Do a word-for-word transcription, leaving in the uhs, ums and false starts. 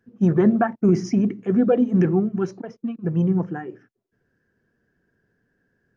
He went back to his seat. Everybody in the room was questioning the meaning of life.